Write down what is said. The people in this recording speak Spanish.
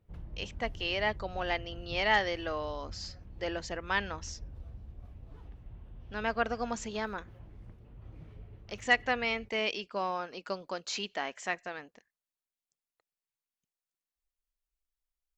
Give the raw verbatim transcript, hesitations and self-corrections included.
esta que era como la niñera de los de los hermanos. No me acuerdo cómo se llama. Exactamente, y con y con Conchita, exactamente.